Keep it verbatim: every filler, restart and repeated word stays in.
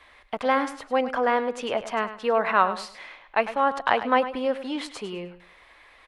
At last, when calamity attacked your house, I thought I might be of use to you.